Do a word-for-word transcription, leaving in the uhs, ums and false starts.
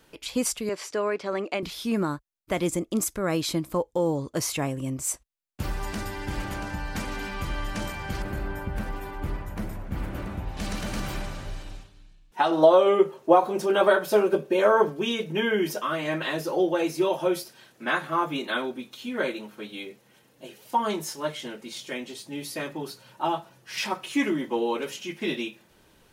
history of storytelling and humour that is an inspiration for all Australians. Hello, welcome to another episode of The Bearer of Weird News. I am, as always, your host, Matt Harvey, and I will be curating for you a fine selection of the strangest news samples, a charcuterie board of stupidity.